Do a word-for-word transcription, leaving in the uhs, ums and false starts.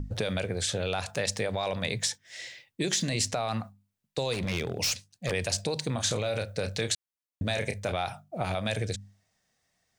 työmerkitykselle lähteistä jo valmiiksi. Yksi niistä on toimijuus. Eli tässä tutkimuksessa on löydetty, että yksi merkittävä äh, merkitys